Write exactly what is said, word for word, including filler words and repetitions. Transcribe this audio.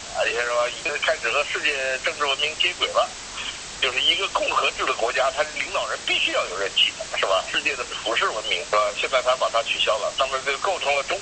也就是说已经开始和世界政治文明接轨了。就是一个共和制的国家，它的领导人必须要有任期的，是吧？世界的普世文明，是吧？现在他把它取消了，那么就构成了中